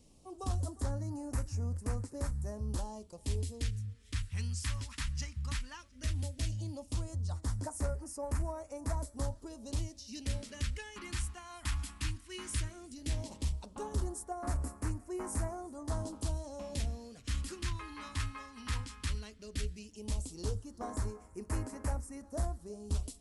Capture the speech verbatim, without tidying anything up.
Boy, I'm telling you the truth will pick them like a fidget. And so Jacob locked them away in the fridge, cause certain soul boy ain't got no privilege. You know that guiding star, think for your sound, you know. A guiding star, think for your sound around town. Come on, no, no, no. Unlike the baby, he must look it, must he. In keep it topsy-turvy.